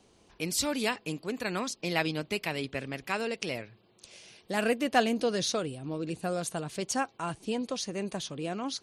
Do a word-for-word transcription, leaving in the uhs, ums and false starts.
En Soria, encuéntranos en la vinoteca de Hipermercado Leclerc. La red de talento de Soria ha movilizado hasta la fecha a ciento setenta sorianos